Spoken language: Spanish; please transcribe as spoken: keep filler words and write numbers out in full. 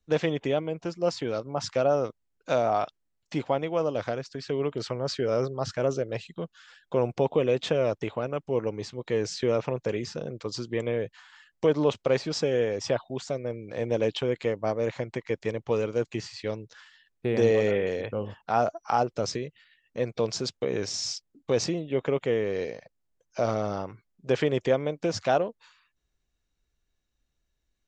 definitivamente es la ciudad más cara. ah, Tijuana y Guadalajara estoy seguro que son las ciudades más caras de México, con un poco de leche a Tijuana por lo mismo que es ciudad fronteriza, entonces viene, pues los precios se, se ajustan en, en el hecho de que va a haber gente que tiene poder de adquisición Sí, en dólares y de todo. a- alta, ¿sí? Entonces, pues, pues sí, yo creo que ah, definitivamente es caro,